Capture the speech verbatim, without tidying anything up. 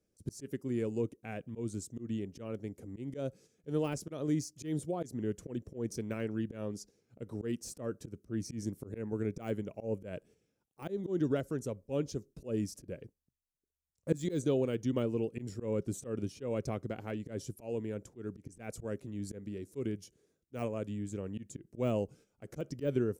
specifically a look at Moses Moody and Jonathan Kuminga. And then last but not least, James Wiseman, who had twenty points and nine rebounds, a great start to the preseason for him. We're going to dive into all of that. I am going to reference a bunch of plays today. As you guys know, when I do my little intro at the start of the show, I talk about how you guys should follow me on Twitter because that's where I can use N B A footage. Not allowed to use it on YouTube. Well, I cut together